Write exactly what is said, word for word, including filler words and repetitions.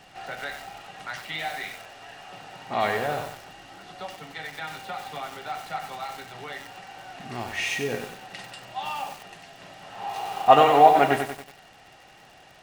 Cedric Macchiadi. Oh, yeah. Stopped him getting down the touchline with that tackle out in the wing. Oh, shit. Oh. I don't know what made me...